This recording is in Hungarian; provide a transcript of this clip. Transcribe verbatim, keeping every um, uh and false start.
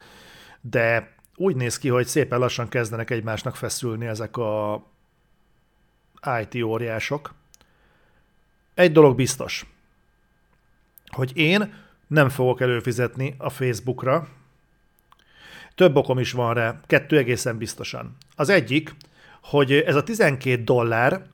De úgy néz ki, hogy szépen lassan kezdenek egymásnak feszülni ezek a i té óriások. Egy dolog biztos, hogy én nem fogok előfizetni a Facebookra. Több okom is van rá, kettő egészen biztosan. Az egyik, hogy ez a tizenkét dollár,